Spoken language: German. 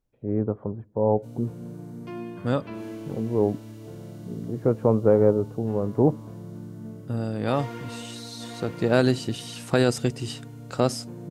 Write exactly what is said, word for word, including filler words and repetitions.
okay, davon sich behaupten. Ja. Also, ich würde schon sehr gerne tun wollen, du? Äh, ja, ich sag dir ehrlich, ich feiere es richtig krass.